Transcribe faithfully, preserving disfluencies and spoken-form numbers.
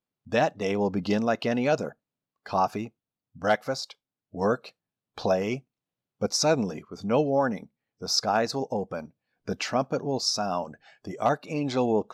That day will begin like any other. Coffee, breakfast, work, play. But suddenly, with no warning, the skies will open, the trumpet will sound, the archangel will